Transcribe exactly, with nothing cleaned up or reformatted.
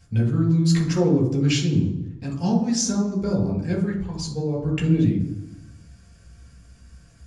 Never lose control of the machine, and always sound the bell on every possible opportunity.